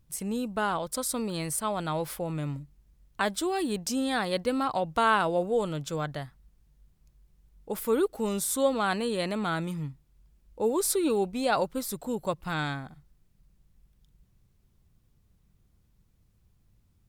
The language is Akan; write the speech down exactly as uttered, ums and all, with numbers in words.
tini ba a ɔtɔ so mmiɛnsa wɔ n'awofo ma mu. Adwoa yɛ din a yɛde ma ɔbaa a wɔwoo no dwoada. Ofori kɔ nsuo ma ne yɛ ne maame hu. Owu so yɛ obi a ɔpɛ sukuu kɔ paa.